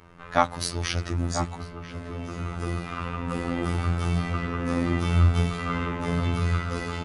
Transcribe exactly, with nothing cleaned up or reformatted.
Kako slušati muziku?